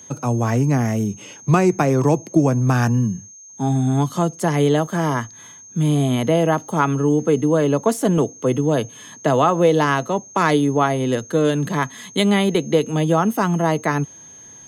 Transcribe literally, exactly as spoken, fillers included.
เอาไว้ไงไม่ไปรบกวนมันอ๋อเข้าใจแล้วค่ะแม่ได้รับความรู้ไปด้วยแล้วก็สนุกไปด้วยแต่ว่าเวลาก็ไปไวเหลือเกินค่ะยังไงเด็กๆมาย้อนฟังรายการ